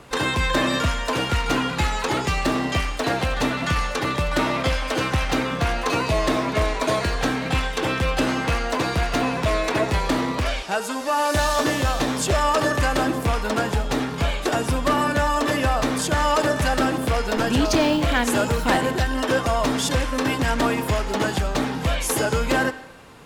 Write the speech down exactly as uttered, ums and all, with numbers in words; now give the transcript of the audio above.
هزوبانا میاد چادر تلای فاطمه جان هزوبانا میاد چادر تلای فاطمه جان دی جی حمید خالد سر و گردن به عاشق می نمایی فاطمه جان سر و گردن